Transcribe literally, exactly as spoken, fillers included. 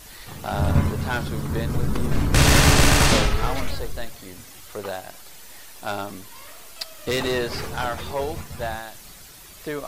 uh, the times we've been with you. So I want to say thank you for that. Um, it is our hope that through